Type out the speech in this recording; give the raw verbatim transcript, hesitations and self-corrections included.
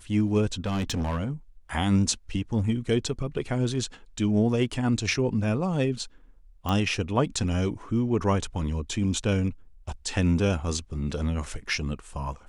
if you were to die tomorrow, and people who go to public houses do all they can to shorten their lives, I should like to know who would write upon your tombstone, a tender husband and an affectionate father.